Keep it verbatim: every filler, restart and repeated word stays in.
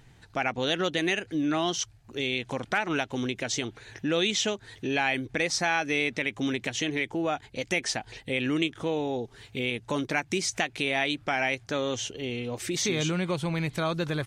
Para poderlo tener nos eh, cortaron la comunicación. Lo hizo la empresa de telecomunicaciones de Cuba, ETEXA, el único eh, contratista que hay para estos eh, oficios. Sí, el único suministrador de telefonía